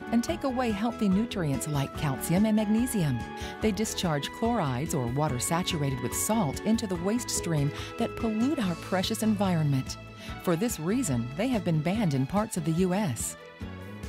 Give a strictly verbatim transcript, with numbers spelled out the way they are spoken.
and take away healthy nutrients like calcium and magnesium. They discharge chlorides or water saturated with salt into the waste stream that pollute our precious environment. For this reason, they have been banned in parts of the U S